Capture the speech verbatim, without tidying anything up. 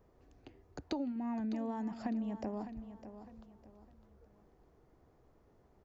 кто мама милана хаметова